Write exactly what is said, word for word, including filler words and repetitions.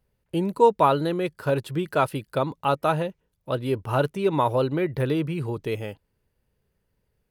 इनको पालने में खर्च भी काफ़ी कम आता है और ये भारतीय माहौल में ढले भी होते हैं।